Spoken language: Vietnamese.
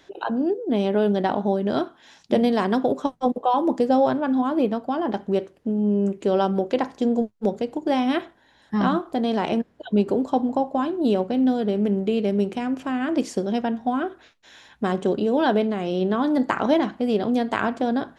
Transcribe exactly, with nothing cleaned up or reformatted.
Ấn này rồi người đạo Hồi nữa, cho Ừ. nên là nó cũng không có một cái dấu ấn văn hóa gì nó quá là đặc biệt, ừm, kiểu là một cái đặc trưng của một cái quốc gia á. À, Đó cho nên là em nghĩ là mình cũng không có quá nhiều cái nơi để mình đi để mình khám phá lịch sử hay văn hóa, mà chủ yếu là bên này nó nhân tạo hết, à cái gì nó cũng nhân tạo hết trơn á.